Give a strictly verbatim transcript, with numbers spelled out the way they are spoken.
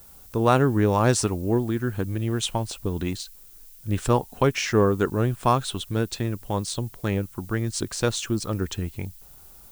The latter realized that a war leader had many responsibilities, and he felt quite sure that Running Fox was meditating upon some plan for bringing success to his undertaking.